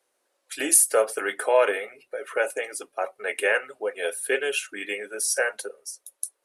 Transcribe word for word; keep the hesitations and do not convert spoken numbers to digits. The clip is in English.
Please stop the recording by pressing the button again when you have finished reading this sentence.